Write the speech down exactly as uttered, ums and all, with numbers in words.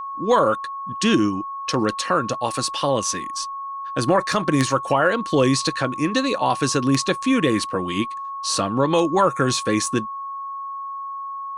work due to return-to-office policies. As more companies require employees to come into the office at least a few days per week, some remote workers face the